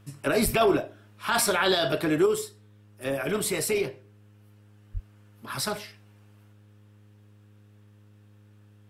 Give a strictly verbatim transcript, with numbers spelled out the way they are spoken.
رئيس دولة حصل على بكالوريوس علوم سياسية؟ ما حصلش.